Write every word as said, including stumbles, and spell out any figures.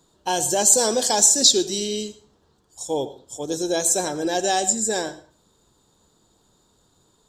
از دست همه خسته شدی؟ خب خودتو دست همه نده عزیزم.